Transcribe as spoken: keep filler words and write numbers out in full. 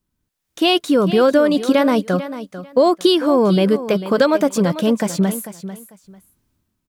ケーキを平等に切らないと、大きい方をめぐって子供たちが喧嘩します。